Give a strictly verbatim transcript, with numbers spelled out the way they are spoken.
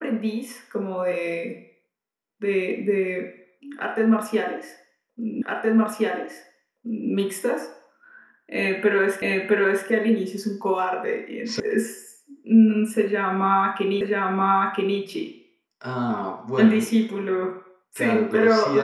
aprendiz como de, de, de artes marciales, artes marciales mixtas, eh, pero, es, eh, pero es que al inicio es un cobarde y entonces mm, se llama, Keni, se llama Kenichi. Ah, bueno. El discípulo. Claro, sí, pero,